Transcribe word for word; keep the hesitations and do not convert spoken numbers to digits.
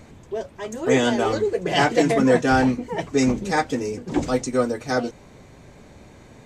Well, I know and um, a little bit captains, when they're done being captainy, like to go in their cabin.